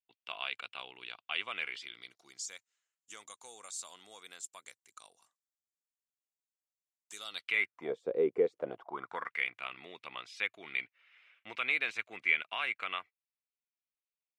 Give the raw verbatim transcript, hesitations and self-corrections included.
mutta aikatauluja aivan eri silmin kuin se, jonka kourassa on muovinen spagettikauha. Tilanne keittiössä ei kestänyt kuin korkeintaan muutaman sekunnin, mutta niiden sekuntien aikana